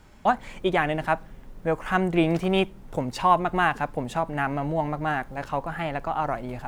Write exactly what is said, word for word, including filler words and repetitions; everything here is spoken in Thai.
อ๋ออีกอย่างนึงนะครับ Welcome Drink ที่นี่ผมชอบมากๆครับผมชอบน้ำมะม่วงมากๆแล้วเขาก็ให้แล้วก็อร่อยดีครับ